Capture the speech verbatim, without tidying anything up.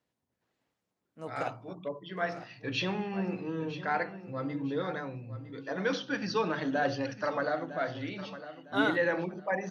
No ah, pô, top demais. Eu tinha um, um cara, um amigo meu, né? Um, era meu supervisor, na realidade, né? Que trabalhava com a gente. Ah. E ele era muito